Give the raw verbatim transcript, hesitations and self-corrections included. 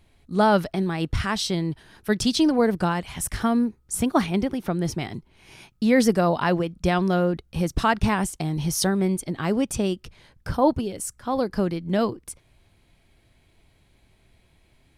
love and my passion for teaching the Word of God has come single-handedly from this man. Years ago, I would download his podcast and his sermons, and I would take copious color-coded notes.